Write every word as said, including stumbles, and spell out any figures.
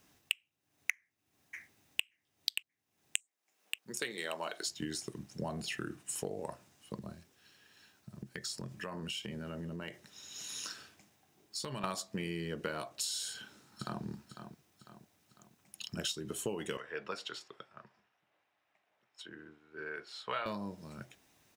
I'm thinking I might just use the one through four for my um, excellent drum machine that I'm going to make. Someone asked me about, um, um, um, um, actually before we go ahead, let's just um, do this, well, like